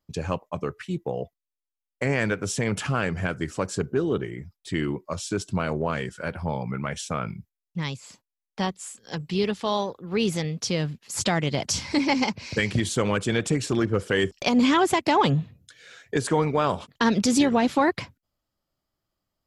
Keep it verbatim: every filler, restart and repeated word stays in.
to help other people, and at the same time have the flexibility to assist my wife at home and my son. Nice. That's a beautiful reason to have started it. Thank you so much. And it takes a leap of faith. And how is that going? It's going well. Um, does your wife work?